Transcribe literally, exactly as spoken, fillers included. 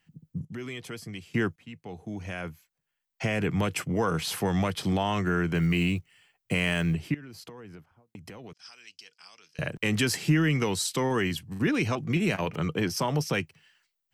really interesting to hear people who have had it much worse for much longer than me and hear the stories of how they dealt with, how did they get out of that? And just hearing those stories really helped me out. And it's almost like